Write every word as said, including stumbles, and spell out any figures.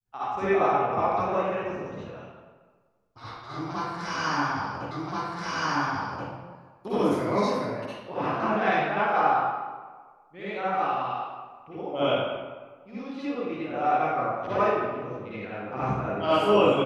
あ、そういえば、あの、パンパンは入れることでした。あ、パンパンか。パンパンか。どうですか、楽しいですかね。わかんない。なんか、ね、なんか、どう はい。YouTube 見てたら、なんか怖いこと見てますね。なんか、パスタで。あ、そうです